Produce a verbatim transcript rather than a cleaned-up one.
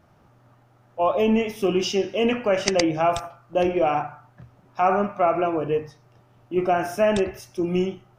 or any solution, any question that you have that you are having problem with it, you can send it to me